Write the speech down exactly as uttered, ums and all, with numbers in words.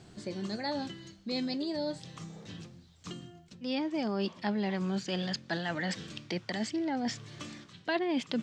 Segundo grado, bienvenidos. El día de hoy hablaremos de las palabras tetrasílabas. Para esto